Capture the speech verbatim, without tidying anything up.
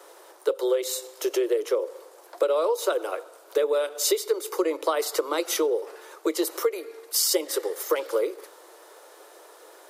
the police to do their job. But I also know there were systems put in place to make sure, which is pretty sensible, frankly,